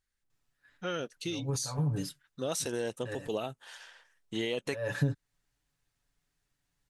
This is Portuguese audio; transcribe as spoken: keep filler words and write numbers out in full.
Ah, que Não isso? gostavam mesmo. Nossa, ele é tão É, popular. E aí até, é.